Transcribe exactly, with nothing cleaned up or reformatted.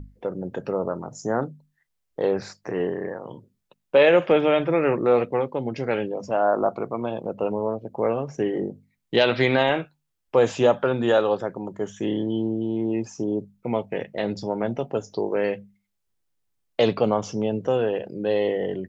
actualmente programación. Este, pero pues obviamente lo, re- lo recuerdo con mucho cariño. O sea, la prepa me, me trae muy buenos recuerdos y, y al final, pues sí aprendí algo. O sea, como que sí, sí, como que en su momento pues tuve el conocimiento de, del